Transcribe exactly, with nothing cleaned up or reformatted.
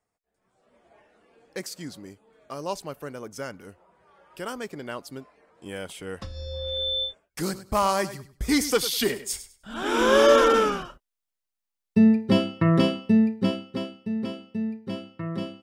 Excuse me, I lost my friend Alexander. Can I make an announcement? Yeah, sure. Goodbye, you piece of shit!